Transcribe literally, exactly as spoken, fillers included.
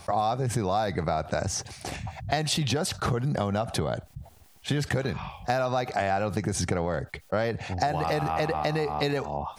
obviously lying about this. And she just couldn't own up to it. She just couldn't. And I'm like, I, I don't think this is going to work. Right. And, wow. and, and, and, it, and it,